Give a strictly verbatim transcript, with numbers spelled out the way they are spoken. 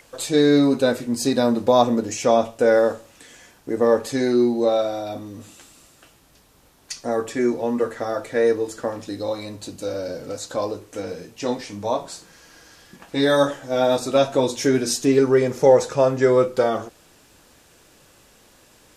Two, then if you can see down the bottom of the shot there, we have our two um, our two undercar cables currently going into the, let's call it the junction box here. Uh, so that goes through the steel reinforced conduit. Uh,